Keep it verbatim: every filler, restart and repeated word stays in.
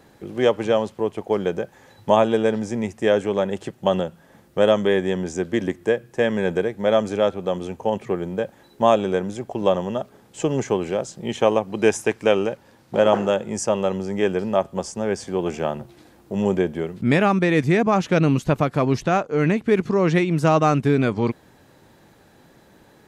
Bu yapacağımız protokolle de mahallelerimizin ihtiyacı olan ekipmanı Meram Belediye'mizle birlikte temin ederek Meram Ziraat Odamızın kontrolünde mahallelerimizin kullanımına sunmuş olacağız. İnşallah bu desteklerle Meram'da insanlarımızın gelirinin artmasına vesile olacağını umut ediyorum. Meram Belediye Başkanı Mustafa Kavuş da örnek bir proje imzalandığını vurguladı.